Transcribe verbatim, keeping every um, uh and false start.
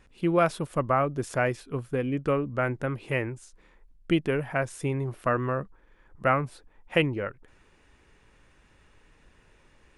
He was of about the size of the little bantam hens Peter has seen in Farmer Brown's henyard.